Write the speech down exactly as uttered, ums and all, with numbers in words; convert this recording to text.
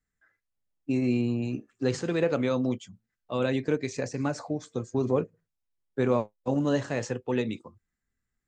y la historia hubiera cambiado mucho. Ahora yo creo que se hace más justo el fútbol, pero aún no deja de ser polémico.